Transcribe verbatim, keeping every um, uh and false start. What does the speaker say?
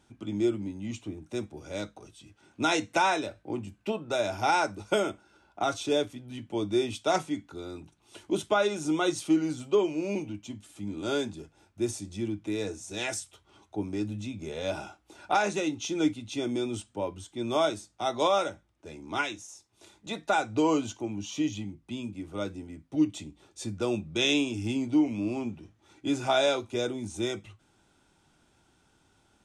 um primeiro-ministro em tempo recorde. Na Itália, onde tudo dá errado, a chefe de poder está ficando. Os países mais felizes do mundo, tipo Finlândia, decidiram ter exército com medo de guerra. A Argentina, que tinha menos pobres que nós, agora tem mais. Ditadores como Xi Jinping e Vladimir Putin se dão bem rindo o mundo. Israel, que era um exemplo